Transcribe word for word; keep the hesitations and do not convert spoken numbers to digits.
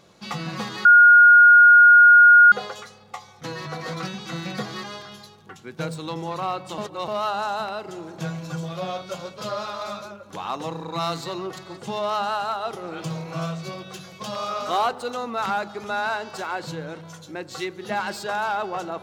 بتسلم مراد تهدار بتسلم مراد تهدار وعلى الراس الكفار قاتلوا معك ما انت عشر ما تجيب لا عسى ولا